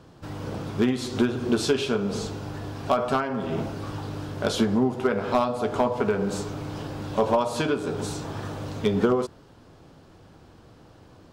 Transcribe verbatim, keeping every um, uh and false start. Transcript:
These de decisions are timely as we move to enhance the confidence of our citizens in those